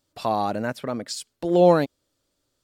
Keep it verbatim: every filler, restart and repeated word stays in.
pod, and that's what I'm exploring.